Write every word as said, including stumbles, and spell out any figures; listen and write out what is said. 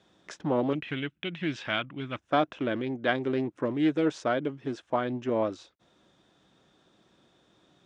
Next moment he lifted his head with a fat lemming dangling from either side of his fine jaws.